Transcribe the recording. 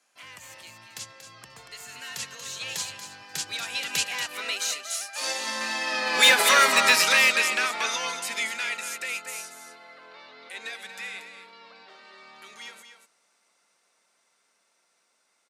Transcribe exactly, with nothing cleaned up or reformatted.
This is not negotiation. We are here to make affirmations. We affirm that this land does not belong to the United States. It never did.